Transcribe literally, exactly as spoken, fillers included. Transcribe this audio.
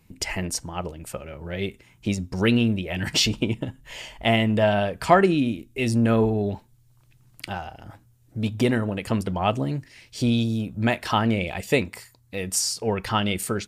tense modeling photo, right? He's bringing the energy. And uh, Cardi is no uh, beginner when it comes to modeling. He met Kanye, I think it's, or Kanye first